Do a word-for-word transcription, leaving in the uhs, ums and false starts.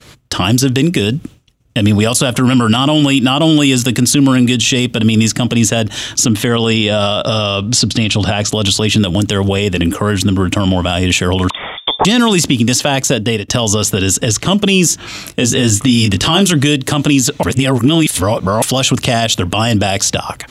times have been good. I mean, we also have to remember not only not only is the consumer in good shape, but I mean, these companies had some fairly uh, uh, substantial tax legislation that went their way that encouraged them to return more value to shareholders. Generally speaking, this FactSet data tells us that as, as companies, as, as the, the times are good, companies are, they are really flush with cash. They're buying back stock.